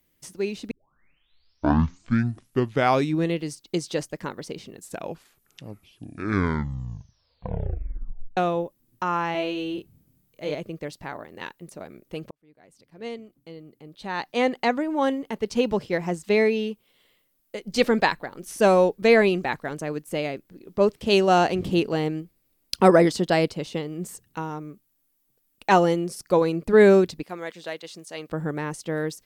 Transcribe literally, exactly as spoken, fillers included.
this is the way you should be. I think the value in it is is just the conversation itself. Absolutely. So I I think there's power in that. And so I'm thankful for you guys to come in and, and chat. And everyone at the table here has very different backgrounds. So varying backgrounds, I would say. I, both Kayla and Caitlin are registered dietitians. Um, Ellen's going through to become a registered dietitian, studying for her master's.